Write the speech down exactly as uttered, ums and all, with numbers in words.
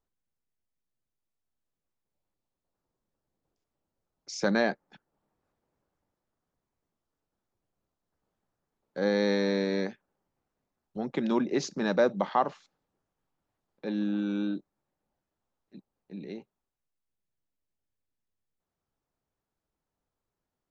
سناء. آه ممكن نقول اسم نبات بحرف ال الايه.